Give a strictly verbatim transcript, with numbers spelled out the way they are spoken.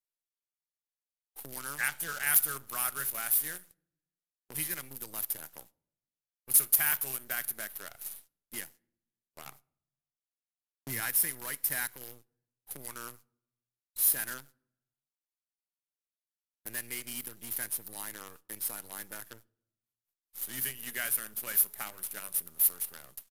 corner after after Broderick last year? Well, he's going to move to left tackle. So tackle in back-to-back drafts. Yeah. Wow. Yeah, I'd say right tackle, corner, center, and then maybe either defensive line or inside linebacker. So you think you guys are in play for Powers Johnson in the first round?